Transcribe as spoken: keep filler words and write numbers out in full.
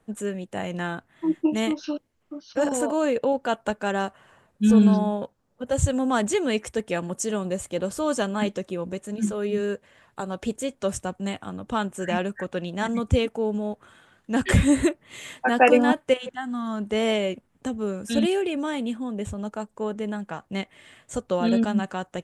ずみたいなね、そうそうそうがすそう。ごい多かったから、うん。その私もまあジム行く時はもちろんですけど、そうじゃない時も別にうんうん。そういうあのピチッとしたね、あのパンツではい歩くことに何の抵抗もなくわなくかります。なっていたので、多分うん。それより前日本でその格好でなんかね、外を歩かうん。なかった